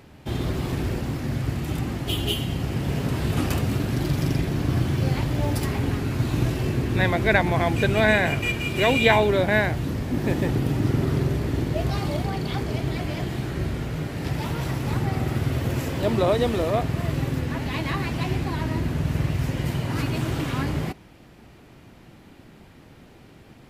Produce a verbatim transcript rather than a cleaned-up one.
Này mà cái đầm màu hồng xinh quá ha, gấu dâu rồi ha. Nhóm lửa, nhóm lửa.